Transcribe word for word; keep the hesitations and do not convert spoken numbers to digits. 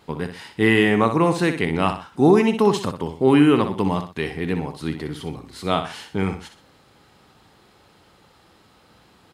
ので、えー、マクロン政権が合意に通したというようなこともあってデモが続いているそうなんですが、うん